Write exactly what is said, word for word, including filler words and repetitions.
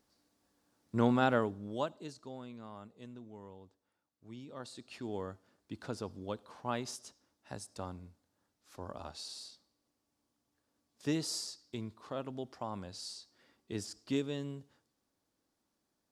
No matter what is going on in the world, we are secure because of what Christ has done for us. This incredible promise is given